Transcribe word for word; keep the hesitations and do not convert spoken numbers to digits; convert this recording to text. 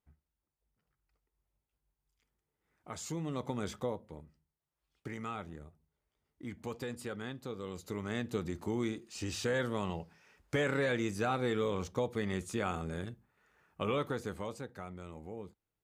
Assumono come scopo primario il potenziamento dello strumento di cui si servono per realizzare il loro scopo iniziale, allora queste forze cambiano volto.